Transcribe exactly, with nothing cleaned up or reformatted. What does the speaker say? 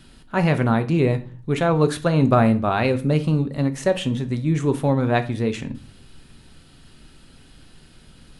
I have an idea, which I will explain by and by, of making an exception to the usual form of accusation.